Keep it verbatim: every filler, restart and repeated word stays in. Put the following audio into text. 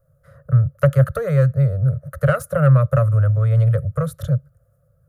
Tak jak to je? je? Která strana má pravdu, nebo je někde uprostřed?